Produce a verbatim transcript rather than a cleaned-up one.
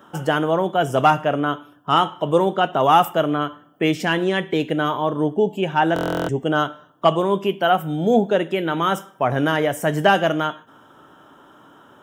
जानवरों का ज़बाह करना, हाँ, कब्रों का तवाफ़ करना, पेशानियाँ टेकना और रुकू की हालत में झुकना, कब्रों की तरफ मुंह करके नमाज पढ़ना या सजदा करना,